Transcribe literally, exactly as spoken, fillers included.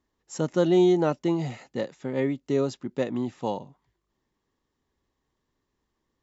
Certainly nothing that fairy tales prepared me for.